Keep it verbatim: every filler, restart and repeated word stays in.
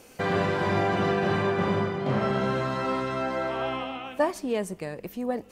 thirty years ago, if you went